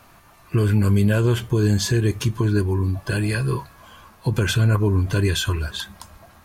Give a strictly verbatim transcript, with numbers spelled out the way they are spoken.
Los nominados pueden ser equipos de voluntariado o personas voluntarias solas.